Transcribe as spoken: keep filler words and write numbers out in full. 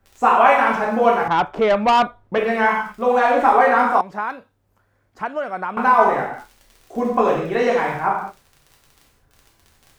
สระว่ายน้ำชั้นบนนะครับเคลมว่าเป็นยังไงโรงแรมมีสระว่ายน้ำสองชั้นชั้นบนกับน้ำเน่าเนี่ยคุณเปิดอย่างนี้ได้ยังไงครับ